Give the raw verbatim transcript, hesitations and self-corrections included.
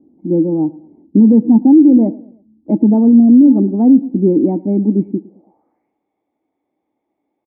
себя вела. Ну, то есть, на самом деле, это довольно о многом говорит тебе и о твоей будущей